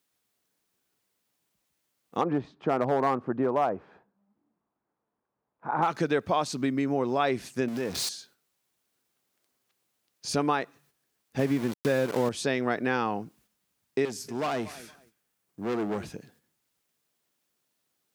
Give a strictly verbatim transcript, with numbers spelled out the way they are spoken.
I'm just trying to hold on for dear life. How could there possibly be more life than this? Some might have even said or saying right now, is life really worth it?